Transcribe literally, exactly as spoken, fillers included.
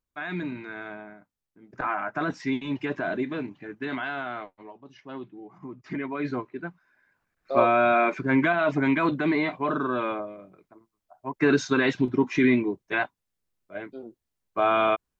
معايا من آه، من بتاع ثلاث سنين كده تقريبا. كانت الدنيا معايا ملخبطه شويه ود- والدنيا بايظه وكده. ف... اه. فكان جا فكان جا قدامي ايه حوار، آه، كان حوار كده لسه طالع اسمه دروب شيبينج وبتاع، فاهم. مم.